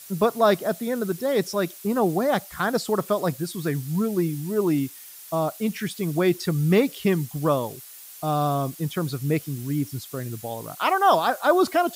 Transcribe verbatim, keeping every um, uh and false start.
But like at the end of the day, it's like, in a way, I kind of sort of felt like this was a really, really uh, interesting way to make him grow um, in terms of making reads and spreading the ball around. I don't know. I, I was kind of